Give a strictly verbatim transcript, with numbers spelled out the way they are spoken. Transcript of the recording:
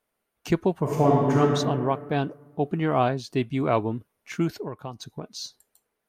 Kipple performed drums on rock band Open Your Eyes' debut album, Truth or Consequence?